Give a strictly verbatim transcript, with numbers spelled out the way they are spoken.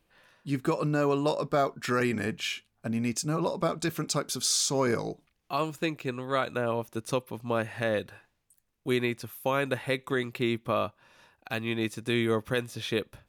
You've got to know a lot about drainage, and you need to know a lot about different types of soil. I'm thinking right now off the top of my head, we need to find a head greenkeeper, and you need to do your apprenticeship